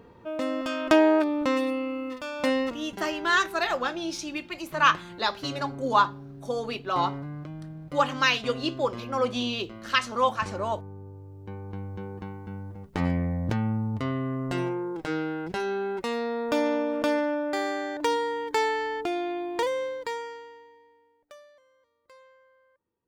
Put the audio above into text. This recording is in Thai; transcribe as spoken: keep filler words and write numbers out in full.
ดีใจมากจะได้แบบว่ามีชีวิตเป็นอิสระแล้วพี่ไม่ต้องกลัวโควิดหรอกลัวทำไมยกญี่ปุ่นเทคโนโลยีฆ่าเชื้อโรคฆ่าเชื้อโรค